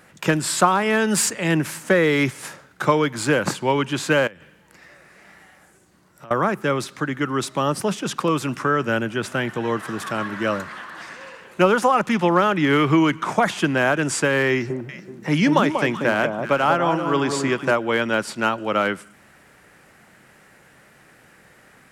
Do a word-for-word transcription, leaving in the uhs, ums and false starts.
Can science and faith coexist? What would you say? All right, that was a pretty good response. Let's just close in prayer then and just thank the Lord for this time together. Now, there's a lot of people around you who would question that and say, hey, you, might, you might think, think that, that, but I don't, I don't really see it that way, and that's not what I've